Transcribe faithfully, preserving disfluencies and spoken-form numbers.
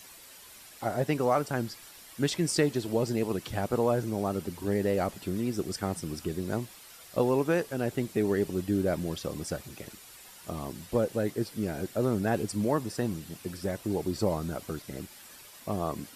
I, I think a lot of times Michigan State just wasn't able to capitalize on a lot of the grade A opportunities that Wisconsin was giving them a little bit, and I think they were able to do that more so in the second game. Um, but like, it's yeah. Other than that, it's more of the same, exactly what we saw in that first game. Um,